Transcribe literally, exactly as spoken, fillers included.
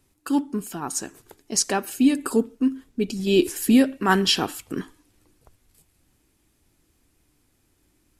Gruppenphase: Es gab vier Gruppen mit je vier Mannschaften.